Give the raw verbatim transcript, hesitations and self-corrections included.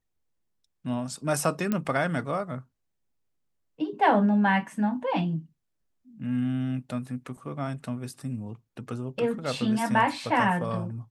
Nossa, mas só tem no Prime agora? Então, no Max não tem. Hum, então tem que procurar, então ver se tem outro. Depois eu vou Eu procurar pra ver tinha se tem outra baixado. plataforma.